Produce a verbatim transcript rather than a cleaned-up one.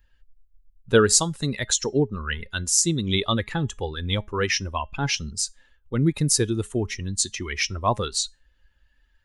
There is something extraordinary and seemingly unaccountable in the operation of our passions when we consider the fortune and situation of others.